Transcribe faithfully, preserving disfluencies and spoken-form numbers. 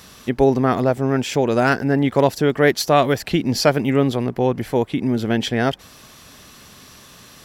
You bowled them out eleven runs short of that, and then you got off to a great start with Keaton, seventy runs on the board before Keaton was eventually out.